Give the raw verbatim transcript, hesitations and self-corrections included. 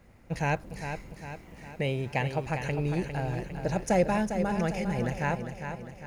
ครับครับครับในการเข้าพักครั้งนี้ประทับใจบ้างมากน้อยแค่ไหนนะครับ